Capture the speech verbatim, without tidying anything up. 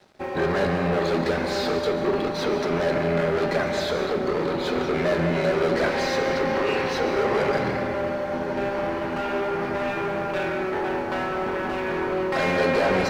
The men never dance with the bullets, with the men never dance with the bullets, with the men never dance with the bullets of the women. And the dance